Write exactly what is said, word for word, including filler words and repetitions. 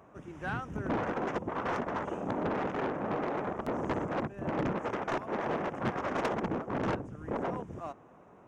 Looking down third